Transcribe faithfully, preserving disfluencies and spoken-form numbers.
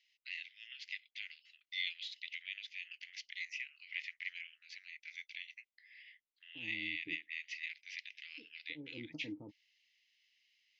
Hay hermanos que, claro, digamos que yo menos que no tengo experiencia, ofrecen primero unas semanitas de training, como de, Ah, de, sí. de enseñarte a hacer el trabajo, más bien, El, mejor el, dicho. el